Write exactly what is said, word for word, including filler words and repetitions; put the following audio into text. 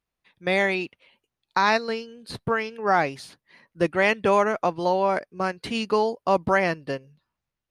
Married Eileen Spring Rice, the granddaughter of Lord Monteagle of Brandon.